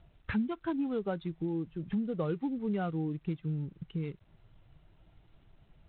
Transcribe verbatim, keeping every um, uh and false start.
강력한 힘을 가지고 좀, 좀 더 넓은 분야로 이렇게 좀, 이렇게